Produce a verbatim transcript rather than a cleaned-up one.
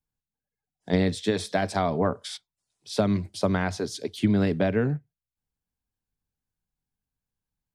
And it's just, that's how it works. Some some assets accumulate better.